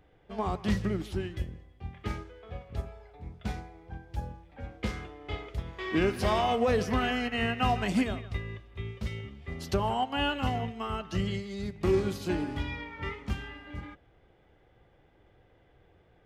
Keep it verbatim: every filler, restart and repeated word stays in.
My deep blue sea. It's always raining on me here, storming on my deep blue sea.